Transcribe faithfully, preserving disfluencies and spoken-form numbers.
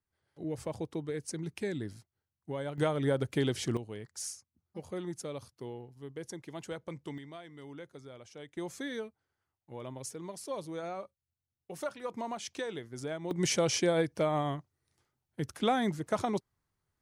הוא הפך אותו בעצם לכלב. הוא היה גר ליד הכלב שלו רקס, אוכל מצלחתו, ובעצם כיוון שהוא היה פנטומימאי מעולה כזה על השייקי אופיר, או על המרסל מרסו, אז הוא היה הופך להיות ממש כלב, וזה היה מאוד משעשע את, ה... את קליין, וככה נות...